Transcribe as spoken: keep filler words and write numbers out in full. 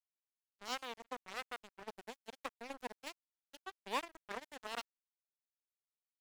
மேலே இருந்து மழை தண்ணி விழுகுது, இருக்க விழுந்துருக்கு. இன்னும் தொடர்ந்து பொழுது வரும்.